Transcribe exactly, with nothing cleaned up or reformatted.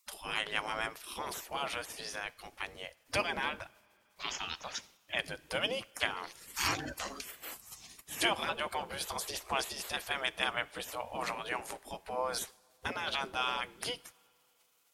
trois, il y a moi-même François, je suis accompagné de Reynald et de Dominique sur Radio Campus cent six point six F M et D A B plus. Aujourd'hui on vous propose un agenda geek